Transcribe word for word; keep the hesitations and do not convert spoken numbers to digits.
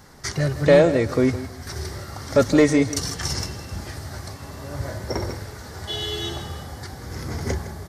Tail देखो ही पतली सी।